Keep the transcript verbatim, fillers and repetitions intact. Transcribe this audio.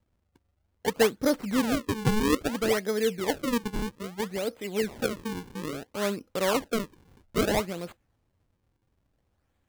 Это просто дерьмо, когда я говорю бешеный, потому что ведется его еще сильнее. Он ростом разом